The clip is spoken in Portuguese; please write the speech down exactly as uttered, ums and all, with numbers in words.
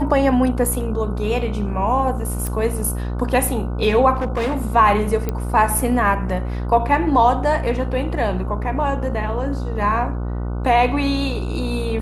acompanha muito, assim, blogueira de moda, essas coisas? Porque, assim, eu acompanho várias e eu fico fascinada. Qualquer moda eu já tô entrando, qualquer moda delas já pego e, e